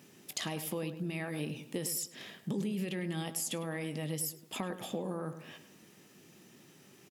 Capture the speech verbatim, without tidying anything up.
Typhoid Mary, this believe it or not story that is part horror,